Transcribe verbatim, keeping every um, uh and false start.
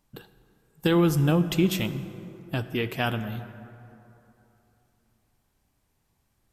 There was no teaching at the academy.